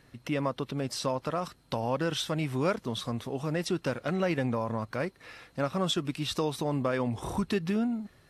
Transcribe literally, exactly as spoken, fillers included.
Die tema tot en met Saterdag, daders van die woord. Ons gaan vanoggend net so ter inleiding daarna kyk en dan gaan ons so 'n bietjie stil staan by om goed te doen